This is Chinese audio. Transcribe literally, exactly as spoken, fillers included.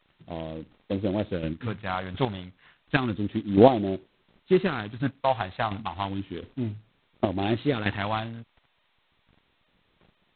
呃本省外省人、客家、原住民这样的族群以外呢，接下来就是包含像马华文学，嗯，呃马来西亚来台湾。